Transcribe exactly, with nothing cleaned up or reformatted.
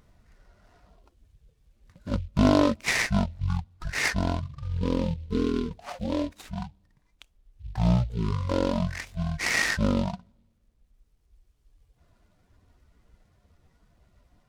About seventy percent mobile traffic. Google knows this, so